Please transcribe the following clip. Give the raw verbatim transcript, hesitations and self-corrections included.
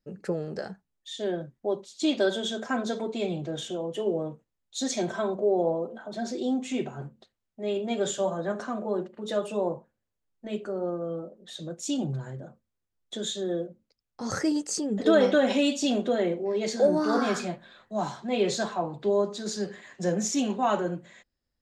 中的。是我记得就是看这部电影的时候，就我之前看过，好像是英剧吧，那那个时候好像看过一部叫做那个什么镜来的，就是哦，黑镜对吗？对对黑镜，对我也是很多年哇，前，哇，那也是好多就是人性化的